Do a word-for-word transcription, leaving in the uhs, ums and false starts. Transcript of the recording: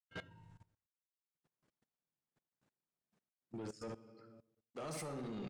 بالظبط. ده اصلا